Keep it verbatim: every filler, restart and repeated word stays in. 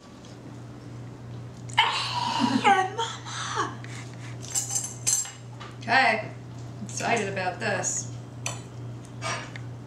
Mama! Okay, excited about this.